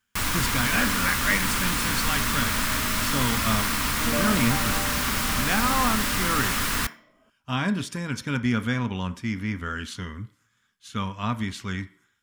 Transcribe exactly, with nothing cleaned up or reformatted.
This guy, that's the greatest thing since sliced bread. So, uh, very interesting. Now I'm curious. I understand it's going to be available on T V very soon. So, obviously,